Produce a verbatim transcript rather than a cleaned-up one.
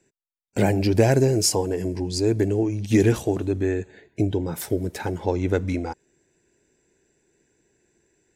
رنج و درد انسان امروزه به نوعی گره خورده به این دو مفهوم تنهایی و بی‌معنی.